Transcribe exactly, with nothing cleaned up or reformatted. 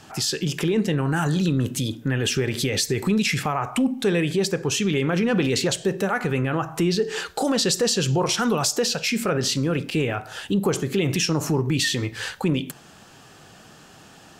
Il cliente non ha limiti nelle sue richieste e quindi ci farà tutte le richieste possibili e immaginabili e si aspetterà che vengano attese come se stesse sborsando la stessa cifra del signor Ikea. In questo i clienti sono furbissimi, quindi